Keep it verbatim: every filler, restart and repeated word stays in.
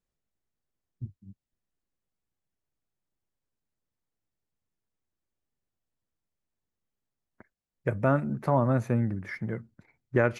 Ya ben tamamen senin gibi düşünüyorum.